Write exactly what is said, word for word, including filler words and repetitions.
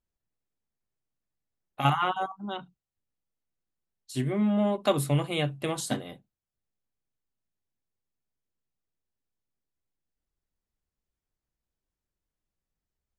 ああ、自分も多分その辺やってましたね。